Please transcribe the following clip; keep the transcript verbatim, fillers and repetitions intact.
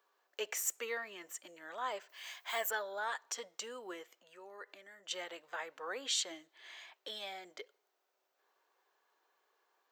experience in your life has a lot to do with your energetic vibration and